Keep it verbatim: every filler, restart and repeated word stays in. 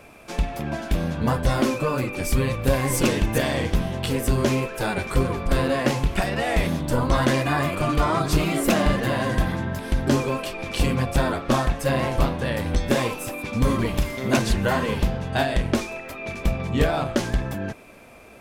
また動いてスイートデイスイートデイ気づいたら来るペレイペレイ止まれないこの人生で動き決めたらバッテイバッテイデイツムービーナチュラリー Hey Yeah